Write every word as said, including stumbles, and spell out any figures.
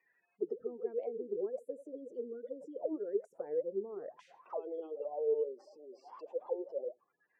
But the program ended once the city's emergency order expired in March. Finding out that all was, was difficult and